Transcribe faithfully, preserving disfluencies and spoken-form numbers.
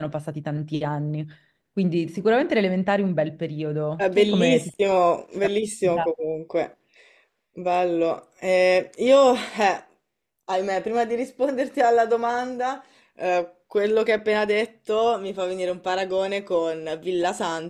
passati tanti anni. Quindi sicuramente le elementari un bel periodo. È Tu come ti sei bellissimo, bellissimo trovata? comunque. Bello. Eh, io, eh, ahimè, prima di risponderti alla domanda, eh, quello che hai appena detto mi fa venire un paragone con Villa Santa.